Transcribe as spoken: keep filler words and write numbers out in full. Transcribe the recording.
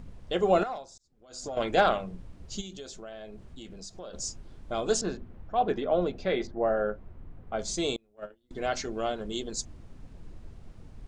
everyone else was slowing down. He just ran even splits. Now this is probably the only case where I've seen where you can actually run an even split